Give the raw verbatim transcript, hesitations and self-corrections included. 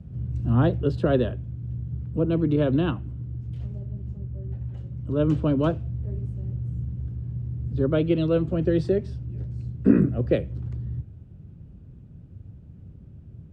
All right, let's try that. What number do you have now? eleven point what? thirty-six. Is everybody getting eleven point three six? Yes. Okay.